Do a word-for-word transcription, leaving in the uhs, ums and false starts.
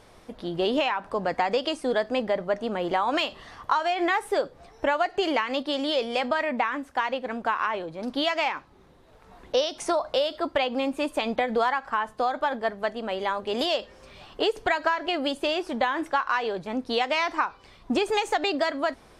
की गई है। आपको बता दें कि सूरत में गर्भवती महिलाओं में अवेयरनेस प्रवृत्ति लाने के लिए लेबर डांस कार्यक्रम का आयोजन किया गया। एक सौ एक प्रेगनेंसी सेंटर द्वारा खास तौर पर गर्भवती महिलाओं के लिए इस प्रकार के विशेष डांस का आयोजन किया गया था, जिसमें सभी गर्भवती